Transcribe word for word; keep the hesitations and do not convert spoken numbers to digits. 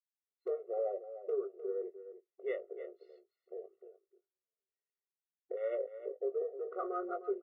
som var under djävulens påstående. Eh, och då, då kan man naturligtvis